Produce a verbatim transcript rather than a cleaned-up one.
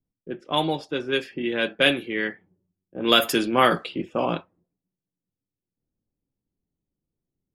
It's almost as if he had been here and left his mark, he thought.